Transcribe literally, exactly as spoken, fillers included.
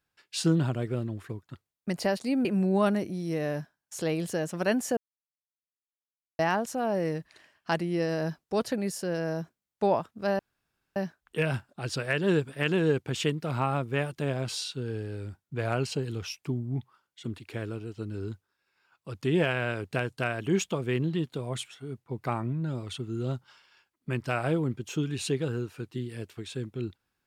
Siden har der ikke været nogen flugter. Men tag os lige med murerne i uh, Slagelse. Altså, hvordan ser værelser? Uh, har de uh, bordtennisbord? Uh, Hvad? Uh? Ja, altså alle, alle patienter har hver deres uh, værelse eller stue, som de kalder det dernede. Og det er, der, der er lyst og venligt, også på gangene og så videre. Men der er jo en betydelig sikkerhed, fordi at for eksempel